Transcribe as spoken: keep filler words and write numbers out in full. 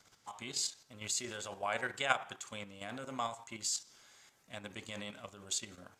mouthpiece, and you see there's a wider gap between the end of the mouthpiece and the beginning of the receiver.